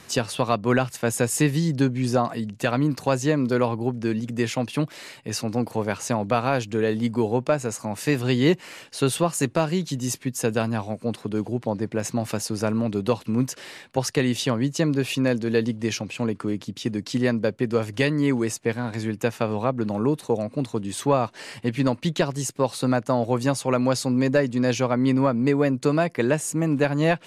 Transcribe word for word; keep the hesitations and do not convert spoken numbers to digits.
Hier soir à Bollaert face à Séville, deux buts à un. Ils terminent troisième de leur groupe de Ligue des Champions et sont donc reversés en barrage de la Ligue Europa. Ça sera en février. Ce soir, c'est Paris qui dispute sa dernière rencontre de groupe en déplacement face aux Allemands de Dortmund. Pour se qualifier en huitième de finale de la Ligue des Champions, les coéquipiers de Kylian Mbappé doivent gagner ou espérer un résultat favorable dans l'autre rencontre du soir. Et puis dans Picardie Sport, ce matin, on revient sur la moisson de médailles du nageur amiénois Mewen Tomac la semaine dernière.